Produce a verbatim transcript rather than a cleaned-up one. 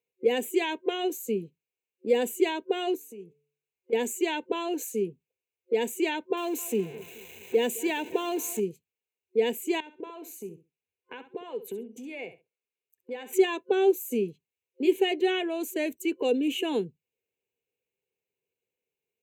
yà sí apá òsì, yà sí apá òsì, yà sí apá òsì, yà sí apá òsì, yà sí apá òsì, yà sí apá òsì, apá ọ̀tún díẹ̀, yà sí apá òsì ní Federal Road Safety Commission.